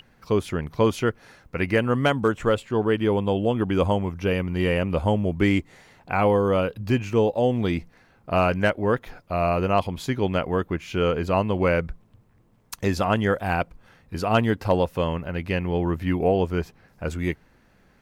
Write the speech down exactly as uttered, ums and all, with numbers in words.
closer and closer. But again, remember, terrestrial radio will no longer be the home of J M in the A M. The home will be our uh, digital-only uh, network, uh, the Nachum Segal Network, which uh, is on the web, is on your app, is on your telephone, and again, we'll review all of it as we get